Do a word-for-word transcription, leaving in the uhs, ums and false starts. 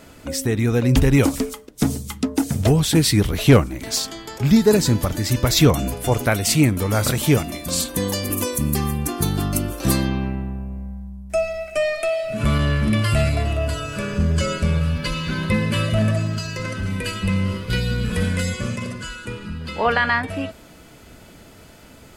Ministerio del Interior. Voces y regiones. Líderes en participación, fortaleciendo las regiones. Hola Nancy.